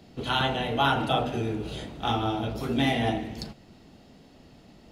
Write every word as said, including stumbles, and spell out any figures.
สุดท้ายในบ้านก็คือคุณแม่